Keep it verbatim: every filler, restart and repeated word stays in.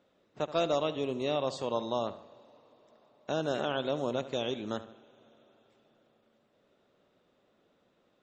فقال رجل: يا رسول الله، أنا أعلم لك علمه.